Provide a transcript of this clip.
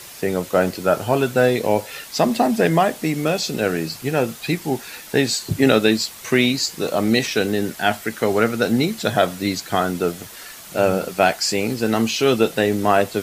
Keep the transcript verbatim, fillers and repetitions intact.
thing of going to that holiday, or sometimes they might be mercenaries. You know, people, these, you know, these priests, a mission in Africa or whatever, that need to have these kind of uh, vaccines, and I'm sure that they might have